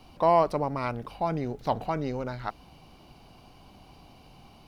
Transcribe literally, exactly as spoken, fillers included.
ก็จะประมาณข้อนิ้วสองข้อนิ้วนะครับ